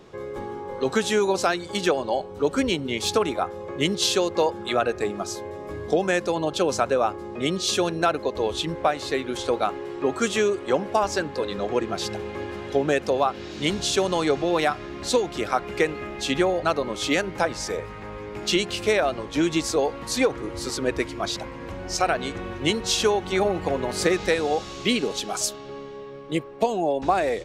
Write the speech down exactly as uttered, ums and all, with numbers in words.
ろくじゅうごさい以上のろくにんにひとりが認知症と言われています。公明党の調査では、認知症になることを心配している人が ろくじゅうよんパーセント に上りました。公明党は認知症の予防や早期発見・治療などの支援体制、地域ケアの充実を強く進めてきました。さらに認知症基本法の制定をリードします。日本を前へ。